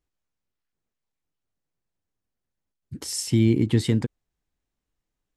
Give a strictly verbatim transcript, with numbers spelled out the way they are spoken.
Sí, yo siento